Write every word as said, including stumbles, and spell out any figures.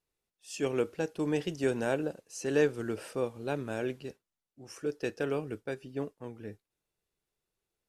Sur le plateau méridional s'élève le fort Lamalgue où flottait alors le pavillon anglais.